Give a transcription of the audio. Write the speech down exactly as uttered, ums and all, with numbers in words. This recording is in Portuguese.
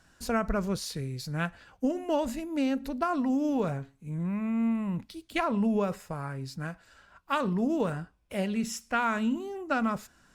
mostrar para vocês, né? O movimento da Lua. Hum, o que, que a Lua faz, né? A Lua, ela está ainda na